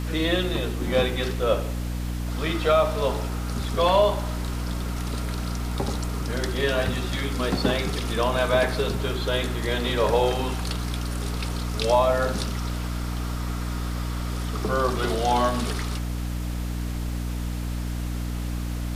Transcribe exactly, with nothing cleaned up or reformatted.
pin is we got to get the bleach off of the skull. There again, I just use my sink. If you don't have access to a sink, you're going to need a hose, water, preferably warm.